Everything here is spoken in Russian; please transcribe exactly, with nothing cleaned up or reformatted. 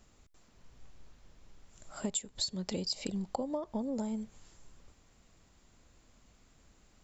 хочу посмотреть фильм кома онлайн